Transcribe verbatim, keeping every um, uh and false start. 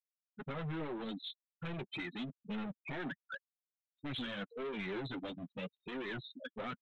Guitar Hero was kind of cheesy and charming. Especially in its early years, it wasn't so serious like rock